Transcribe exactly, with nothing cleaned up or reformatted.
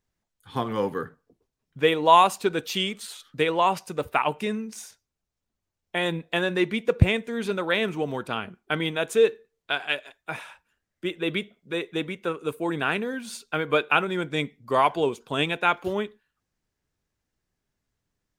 hungover. They lost to the Chiefs. They lost to the Falcons. And and then they beat the Panthers and the Rams one more time. I mean, that's it. I, I, I, beat, they beat they, they beat the, the 49ers. I mean, but I don't even think Garoppolo was playing at that point.